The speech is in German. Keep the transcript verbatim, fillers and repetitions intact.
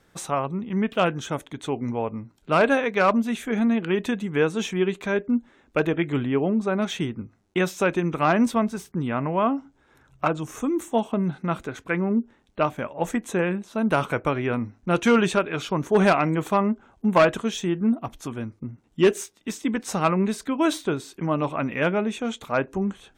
Harden in Mitleidenschaft gezogen worden. Leider ergaben sich für Herrn Herete diverse Schwierigkeiten bei der Regulierung seiner Schäden. Erst seit dem dreiundzwanzigsten Januar, also fünf Wochen nach der Sprengung, darf er offiziell sein Dach reparieren. Natürlich hat er schon vorher angefangen, um weitere Schäden abzuwenden. Jetzt ist die Bezahlung des Gerüstes immer noch ein ärgerlicher Streitpunkt